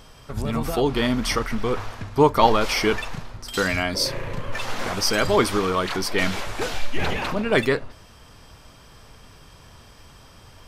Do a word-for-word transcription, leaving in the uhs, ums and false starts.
You know, full game instruction book, book, all that shit. It's very nice. Gotta say, I've always really liked this game. When did I get...